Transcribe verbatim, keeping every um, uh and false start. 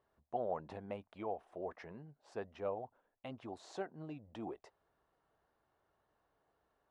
"Born to make your fortune," said Joe, "and you'll certainly do it."